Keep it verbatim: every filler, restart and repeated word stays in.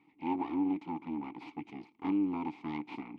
And what I'm only talking about the switches, unmodified sound.